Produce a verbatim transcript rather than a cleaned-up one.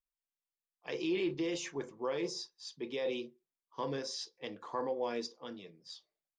I ate a dish with rice, spaghetti, hummus and caramelized onions.